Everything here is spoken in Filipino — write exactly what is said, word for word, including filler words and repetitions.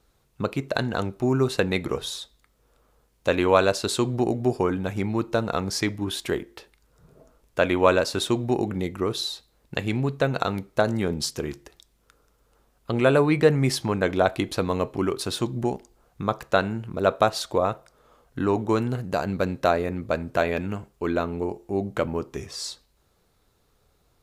Makitaan ang pulo sa Negros. Taliwala sa Sugbo ug Bohol nahimutang ang Cebu Strait. Taliwala sa Sugbo ug Negros nahimutang ang Tanyon Strait. Ang lalawigan mismo naglakip sa mga pulo sa Sugbo, Mactan, Malapascua, Logon, Daan Bantayan, Bantayan, Olango ug Camotes.